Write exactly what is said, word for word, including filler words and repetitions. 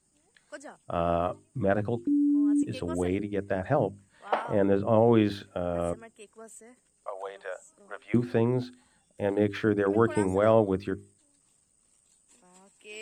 Uh, medical is a way to get that help. And there's always uh, a way to review things and make sure they're working well with your